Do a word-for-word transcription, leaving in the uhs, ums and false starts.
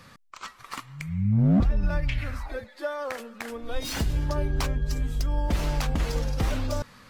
I like your sketches, you like my